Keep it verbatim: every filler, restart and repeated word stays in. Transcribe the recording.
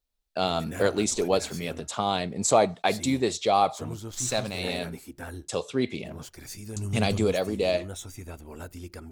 Um, or at least it was for me at the time. And so I I do this job from seven a.m. till three p.m. and I do it every day.